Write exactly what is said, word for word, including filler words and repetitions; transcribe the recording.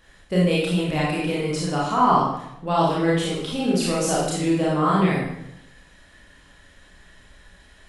Then they came back again into the hall, while the merchant kings rose up to do them honor.